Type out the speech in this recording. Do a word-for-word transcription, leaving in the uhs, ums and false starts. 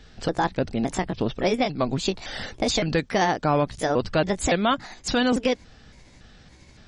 წარდგენად საქართველოს პრეზიდენტმა გუშინ და შემდეგ გავაგრძელოთ გადაცემა. Svenels get